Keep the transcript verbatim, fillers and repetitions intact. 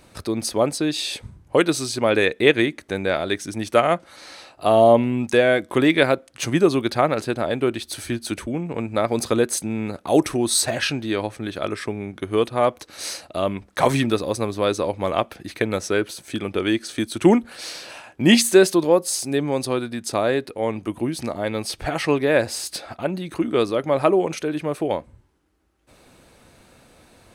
achtundzwanzig. Heute ist es mal der Erik, denn der Alex ist nicht da. Ähm, der Kollege hat schon wieder so getan, als hätte er eindeutig zu viel zu tun. Und nach unserer letzten Auto-Session, die ihr hoffentlich alle schon gehört habt, ähm, kaufe ich ihm das ausnahmsweise auch mal ab. Ich kenne das selbst, viel unterwegs, viel zu tun. Nichtsdestotrotz nehmen wir uns heute die Zeit und begrüßen einen Special Guest. Andi Krüger, sag mal Hallo und stell dich mal vor.